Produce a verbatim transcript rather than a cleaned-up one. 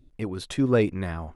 It was too late now.